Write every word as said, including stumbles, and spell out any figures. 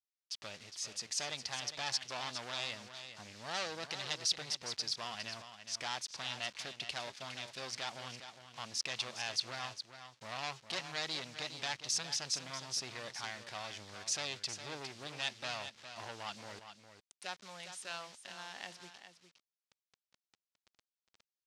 But it's it's exciting times, basketball on the way, and I mean, we're already looking ahead to spring sports as well. I know Scott's planning that trip to California. Phil's got one on the schedule as well. We're all getting ready and getting back to some sense of normalcy here at Hiram College, and we're excited to really ring that bell a whole lot more. Definitely so. Uh, as we as we